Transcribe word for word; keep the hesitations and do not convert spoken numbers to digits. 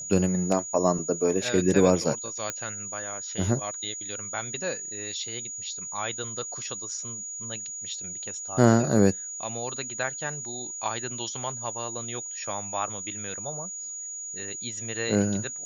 döneminden falan da böyle Evet şeyleri var evet orada zaten. zaten bayağı Hı şey hı. var diye biliyorum. Ben bir de e, şeye gitmiştim. Aydın'da Kuşadası'na gitmiştim bir kez Ha, tatile. evet. Ama orada giderken bu Aydın'da o zaman havaalanı yoktu. Şu an var mı bilmiyorum ama e, İzmir'e Ee, gidip